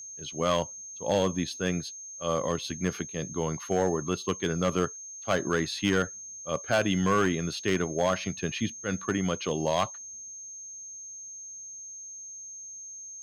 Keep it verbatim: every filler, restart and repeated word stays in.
as well. So all of these things uh, are significant going forward. Let's look at another tight race here. Uh, Patty Murray in the state of Washington. She's been pretty much a lock.